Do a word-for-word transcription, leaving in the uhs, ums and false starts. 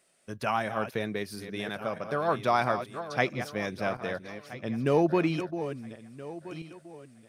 the diehard fan bases of the N F L, but there are diehard Titans fans out there, and nobody, nobody